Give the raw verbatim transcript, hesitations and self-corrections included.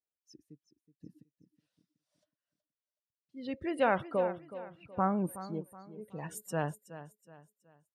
Puis j'ai plusieurs causes, je pense, qui expliquent la situation.